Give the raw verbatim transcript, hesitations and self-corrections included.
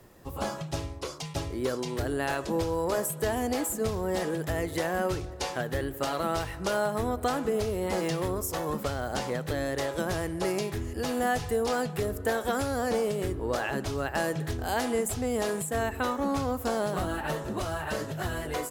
يلا العبوا واستانسوا يا الأجاوي، هذا الفرح ما هو طبيعي وصوفه يا طير غني لا توقف تغاريد. وعد وعد الاسم ينسى حروفه، وعد وعد